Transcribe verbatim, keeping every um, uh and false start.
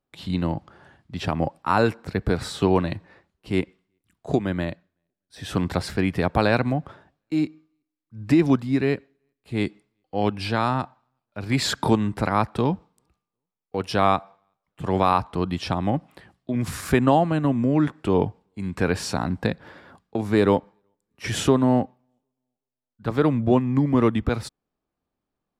pochino, diciamo, altre persone che, come me, si sono trasferite a Palermo, e devo dire che ho già riscontrato, ho già trovato, diciamo, un fenomeno molto interessante, ovvero ci sono davvero un buon numero di persone